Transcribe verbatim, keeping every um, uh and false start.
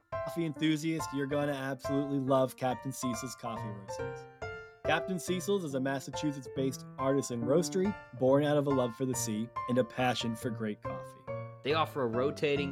coffee enthusiast, you're going to absolutely love Captain Cecil's Coffee Roasters. Captain Cecil's is a Massachusetts-based artisan roastery born out of a love for the sea and a passion for great coffee. They offer a rotating